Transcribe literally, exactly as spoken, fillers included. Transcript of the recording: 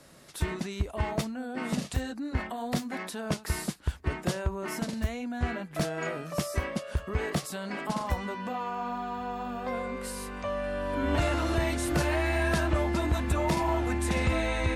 To the owner who didn't own the Turks, but there was a name and address written on the box. Middle-aged man opened the door with tears.